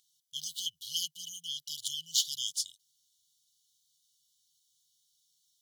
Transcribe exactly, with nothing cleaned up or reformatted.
এদিকে ভিআইপি রোডও তার জৌলুস হারিয়েছে।